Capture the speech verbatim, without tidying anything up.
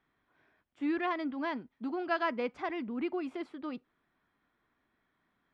주유를 하는 동안 누군가가 내 차를 노리고 있을 수도 있다.